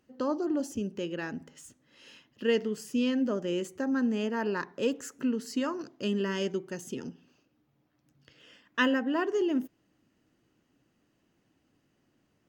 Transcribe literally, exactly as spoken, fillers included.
todos los integrantes, reduciendo de esta manera la exclusión en la educación. Al hablar del enfoque